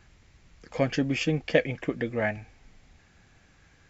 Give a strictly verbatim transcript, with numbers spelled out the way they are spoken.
the contribution caps include the grant